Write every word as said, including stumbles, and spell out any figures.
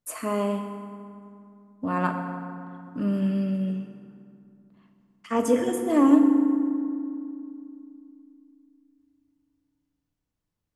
猜完了，嗯，塔吉克斯坦。